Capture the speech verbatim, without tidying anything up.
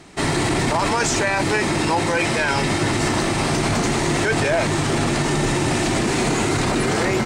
Not much traffic, no breakdown. Good day.